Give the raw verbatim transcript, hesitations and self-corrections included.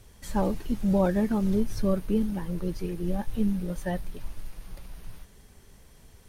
To the south it bordered on the Sorbian language area in Lusatia.